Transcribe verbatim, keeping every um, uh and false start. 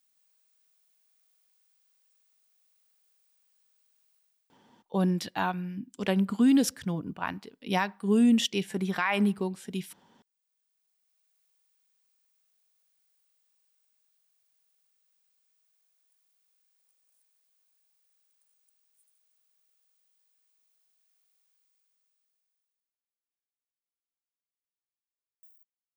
Und ähm, oder ein grünes Knotenband. Ja, grün steht für die Reinigung, für die